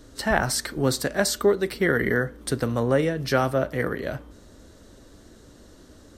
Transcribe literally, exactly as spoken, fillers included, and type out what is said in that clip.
Task was to escort the carrier to the Malaya-Java area.